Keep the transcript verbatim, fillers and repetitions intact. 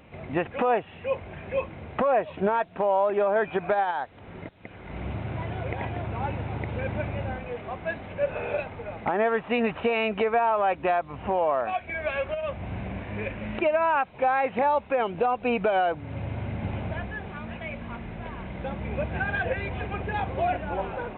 Just push. Push, not pull. You'll hurt your back. I never seen a chain give out like that before. Get off, guys. Help him. Don't be... Uh,